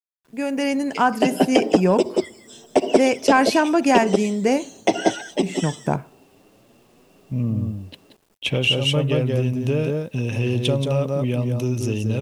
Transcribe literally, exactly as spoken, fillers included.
Gönderenin adresi yok ve çarşamba geldiğinde üç nokta. Hmm. Çarşamba geldiğinde e, heyecanla uyandı Zeynep.